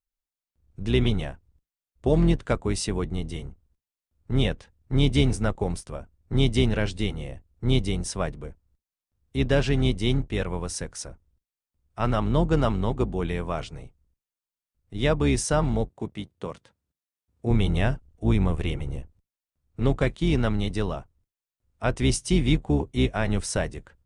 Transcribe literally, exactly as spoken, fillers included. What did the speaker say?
Для меня. Помнит, какой сегодня день. Нет, не день знакомства, не день рождения, не день свадьбы. И даже не день первого секса. А намного-намного более важный. Я бы и сам мог купить торт. У меня уйма времени. Ну какие на мне дела? Отвезти Вику и Аню в садик,